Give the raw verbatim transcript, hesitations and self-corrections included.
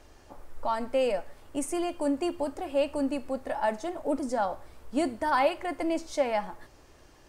कौन्तेय, इसीलिए कुंती पुत्र, हे कुंती पुत्र अर्जुन उठ जाओ, युद्धाय कृत निश्चयः,